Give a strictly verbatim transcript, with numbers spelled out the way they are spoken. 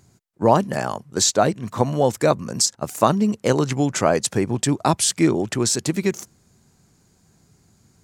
Right now, the state and Commonwealth governments are funding eligible tradespeople to upskill to a certificate